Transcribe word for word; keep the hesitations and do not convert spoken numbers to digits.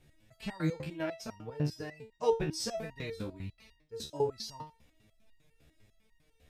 Karaoke nights on Wednesday, open seven days a week. There's always something.